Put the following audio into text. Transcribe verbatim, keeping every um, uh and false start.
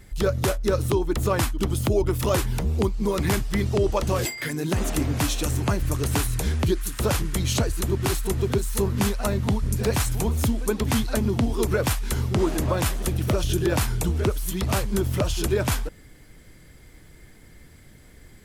Ja, ja, ja, so wird's sein, du bist vogelfrei und nur ein Hemd wie ein Oberteil. Keine Lines gegen dich, ja so einfach es ist, dir zu zeigen, wie scheiße du bist. Und du bist und mir einen guten Text. Wozu, wenn du wie eine Hure rappst? Hol den Wein, trink die Flasche leer, du rappst wie eine Flasche leer.